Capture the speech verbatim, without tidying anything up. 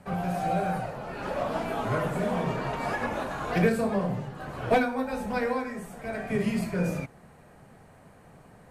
Me dê sua mão. Olha, uma das maiores características